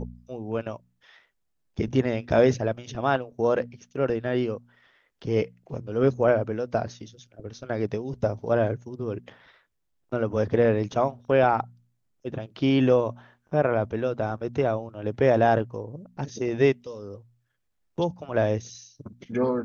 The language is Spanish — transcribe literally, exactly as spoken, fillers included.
muy bueno que tiene en cabeza Lamine Yamal, un jugador extraordinario que cuando lo ves jugar a la pelota, si sos una persona que te gusta jugar al fútbol, no lo podés creer. El chabón juega muy tranquilo, agarra la pelota, mete a uno, le pega al arco, hace de todo. ¿Vos cómo la ves? Yo